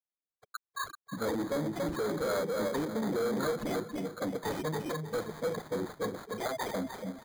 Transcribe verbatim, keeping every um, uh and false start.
The event features a debating university competition for the citizens' satisfaction.